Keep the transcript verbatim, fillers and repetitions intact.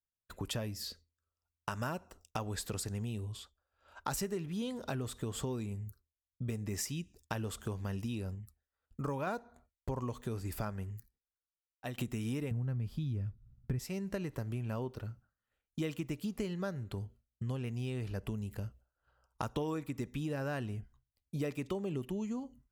Escucháis: amad a vuestros enemigos, haced el bien a los que os odien, bendecid a los que os maldigan, rogad por los que os difamen. Al que te hiere en una mejilla, preséntale también la otra, y al que te quite el manto, no le niegues la túnica. A todo el que te pida, dale, y al que tome lo tuyo,